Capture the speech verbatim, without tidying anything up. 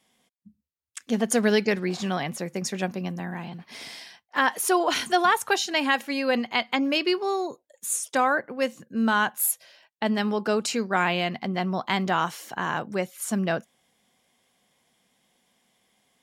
Yeah, that's a really good regional answer. Thanks for jumping in there, Ryan. Uh, so the last question I have for you, and and maybe we'll start with Mats, and then we'll go to Ryan, and then we'll end off uh, with some notes.